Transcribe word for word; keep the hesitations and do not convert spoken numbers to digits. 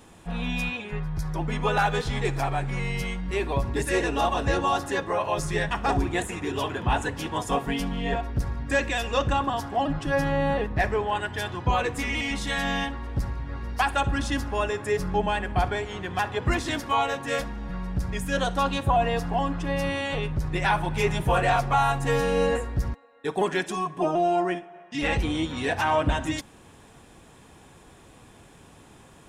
Some people have a shit, they kabagi. They go, they say the love and never take brought us here. But we can see they love them as they keep on suffering here. Take a look at my country. Everyone a turn to politician. Pastor preaching politics. Oh man, the papa in the market preaching politics. Instead of talking for the country, they advocating for their parties. The country too boring. Yeah, in, yeah, out, not